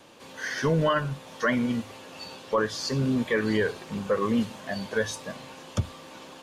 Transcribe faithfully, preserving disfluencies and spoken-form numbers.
Schumann trained for his singing career in Berlin and Dresden.